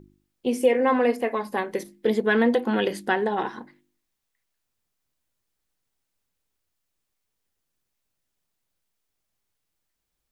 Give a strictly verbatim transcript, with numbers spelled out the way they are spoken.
Y si era una molestia constante, principalmente como la espalda baja.